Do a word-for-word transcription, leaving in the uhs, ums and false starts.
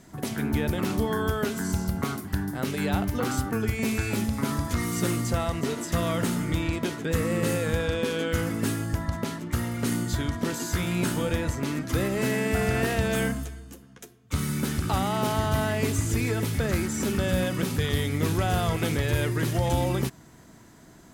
It's been getting worse, and the outlook's bleak. Sometimes it's hard for me to bear, to perceive what isn't there. I see a face in everything around, in every wall and